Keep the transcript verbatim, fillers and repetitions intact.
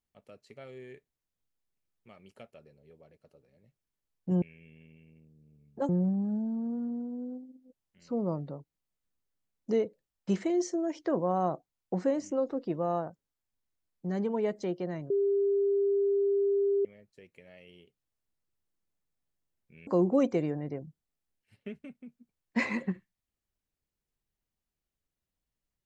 また違う、まあ、見方での呼ばれ方だよね。うん。うーん。うーん。そうなんだ。で、ディフェンスの人は、オフェンスの時は、何もやっちゃいけないの？何もやっちゃいけない。うん、なんか動いてるよね、でも。